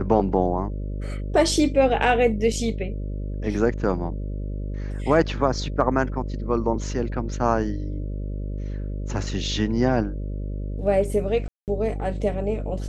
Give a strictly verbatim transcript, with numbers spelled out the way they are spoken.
bonbons, hein. Pas shipper, arrête de shipper. Exactement. Ouais, tu vois, Superman, quand il vole dans le ciel comme ça, il... ça, c'est génial. Ouais, c'est vrai qu'on pourrait alterner entre